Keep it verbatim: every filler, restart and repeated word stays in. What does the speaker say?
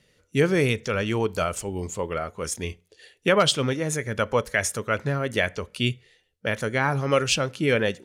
Jövő héttől a jóddal fogunk foglalkozni. Javaslom, hogy ezeket a podcastokat ne hagyjátok ki, mert a Gál hamarosan kijön egy